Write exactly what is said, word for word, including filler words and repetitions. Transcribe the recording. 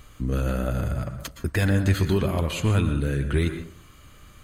كان عندي فضول أعرف شو هالجريت